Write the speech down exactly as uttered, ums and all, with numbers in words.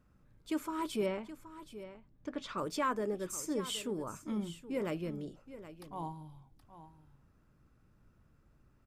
就发觉就发觉这个吵架的那个次数啊，嗯，越来越密，越来越密。哦哦。